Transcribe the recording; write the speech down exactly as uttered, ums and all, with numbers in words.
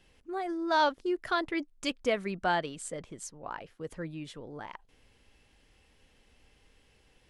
"My love, you contradict everybody," said his wife with her usual laugh.